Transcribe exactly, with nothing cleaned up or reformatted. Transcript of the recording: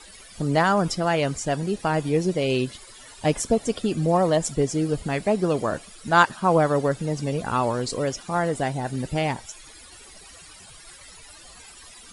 From now until I am seventy-five years of age, I expect to keep more or less busy with my regular work, not, however, working as many hours or as hard as I have in the past.